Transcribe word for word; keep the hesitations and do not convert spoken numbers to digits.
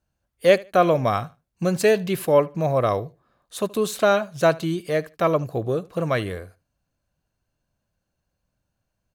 एक तालमआ मोनसे डिफ़ल्ट महराव चतुस्रा-जाति एक तालमखौबो फोरमायो।